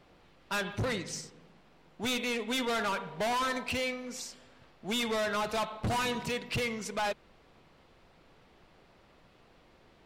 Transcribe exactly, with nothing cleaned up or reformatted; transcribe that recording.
and priests. We, did, we were not born kings. We were not appointed kings by